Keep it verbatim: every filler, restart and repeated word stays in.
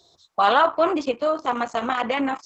Walaupun di situ sama-sama ada nafsu